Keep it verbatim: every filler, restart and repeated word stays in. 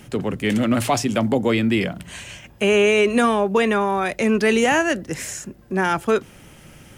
Porque no, no es fácil tampoco hoy en día. Eh, no, bueno, en realidad, nada, fue...